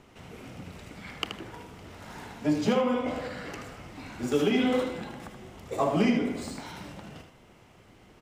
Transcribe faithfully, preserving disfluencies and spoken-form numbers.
This gentleman is a leader of leaders.